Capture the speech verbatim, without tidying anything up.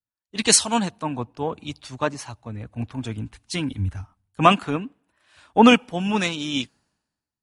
이렇게 선언했던 것도 이 두 가지 사건의 공통적인 특징입니다. 그만큼 오늘 본문의 이